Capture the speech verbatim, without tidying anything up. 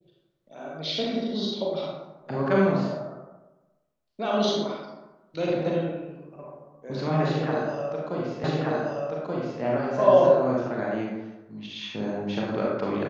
يعني مش فاكر دي قصه حب حتى. هو كام موسم؟ لا موسم واحد، ده اللي كان. موسم واحد عشرين حلقة، طب كويس. عشرين حلقة طب كويس، يعني الواحد سهل سهل إن هو اه يتفرج عليه، مش مش هياخد وقت طويل.